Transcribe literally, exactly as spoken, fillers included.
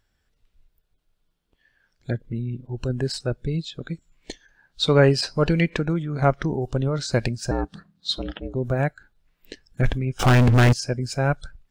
Let me open this web page. Okay, so guys, what you need to do, you have to open your settings app. So let me go back. Let me find my settings app.